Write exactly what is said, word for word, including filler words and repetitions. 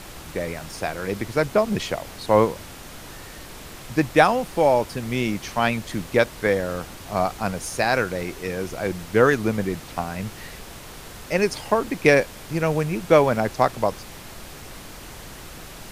day on Saturday because I've done the show. So the downfall to me trying to get there uh, on a Saturday is I had very limited time. And it's hard to get, you know, when you go and I talk about